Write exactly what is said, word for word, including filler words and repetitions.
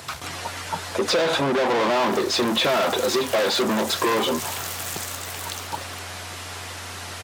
Its earth and gravel around it seemed charred as if by a sudden explosion.